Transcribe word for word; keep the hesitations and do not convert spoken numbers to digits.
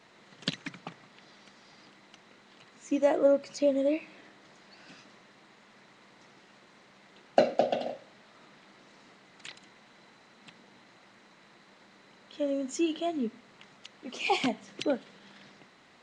See that little container there? Can't even see, can you? You can't. Look.